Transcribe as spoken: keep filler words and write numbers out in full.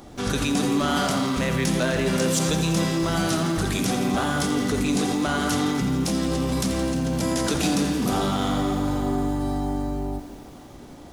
Cooking with Mom, everybody loves cooking with Mom. Cooking with Mom, cooking with Mom. Cooking with Mom.